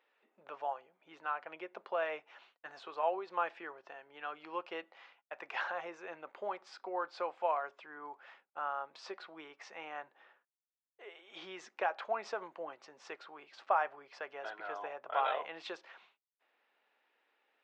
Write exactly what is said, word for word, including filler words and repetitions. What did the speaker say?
the volume. He's not going to get the play, and this was always my fear with him. You know, you look at, at the guys and the points scored so far through um, six weeks, and he's got twenty-seven points in six weeks, five weeks, I guess, I because they had the bye. And it's just,